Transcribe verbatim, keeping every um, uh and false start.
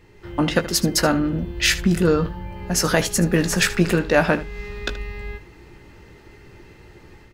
Und ich habe das mit so einem Spiegel, also rechts im Bild ist ein Spiegel, der halt